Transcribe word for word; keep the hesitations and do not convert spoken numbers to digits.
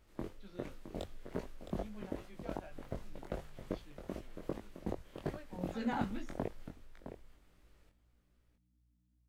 就是一不小心就掉在自己面前去，因为我真的很不。